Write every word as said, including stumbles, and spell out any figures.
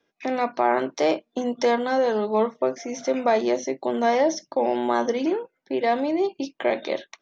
En la parte interna del golfo existen bahías secundarias como Madryn, Pirámide y Cracker.